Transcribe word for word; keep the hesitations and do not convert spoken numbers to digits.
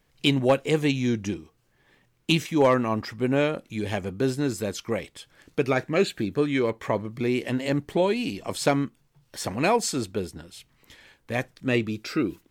in whatever you do. If you are an entrepreneur, you have a business, that's great. But like most people, you are probably an employee of some someone else's business. That may be true.